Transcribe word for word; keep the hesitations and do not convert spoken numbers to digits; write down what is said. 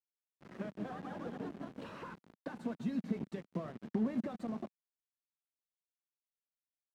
That's what you think, Dick Byrne. But we've got some